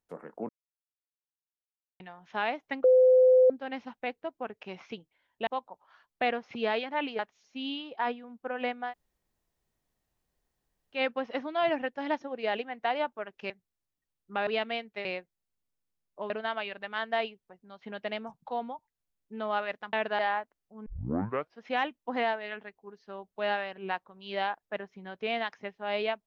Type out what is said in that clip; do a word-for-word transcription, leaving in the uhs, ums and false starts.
los recursos. Bueno, ¿sabes? Tengo un punto en ese aspecto porque sí, la poco, pero sí hay en realidad, sí hay un problema que pues es uno de los retos de la seguridad alimentaria porque va obviamente a haber una mayor demanda y pues no, si no tenemos cómo, no va a haber tanta verdad, un social, puede haber el recurso, puede haber la comida, pero si no tienen acceso a ella,